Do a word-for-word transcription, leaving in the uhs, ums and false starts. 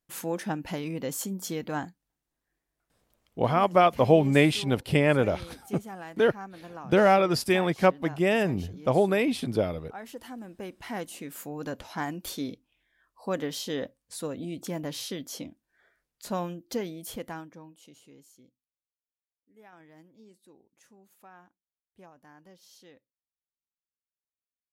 福传培育的新阶段。Well, how about the whole nation of Canada? they're, they're out of the Stanley Cup again. The whole nation's out of it. 而是他们被派去服务的团体，或者是所遇见的事情，从这一切当中去学习。两人一组出发，表达的是